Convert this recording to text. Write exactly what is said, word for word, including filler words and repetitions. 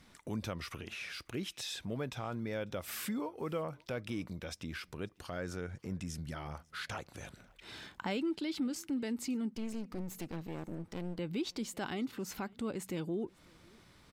Unterm Strich spricht momentan mehr dafür oder dagegen, dass die Spritpreise in diesem Jahr steigen werden? Eigentlich müssten Benzin und Diesel günstiger werden, denn der wichtigste Einflussfaktor ist der Roh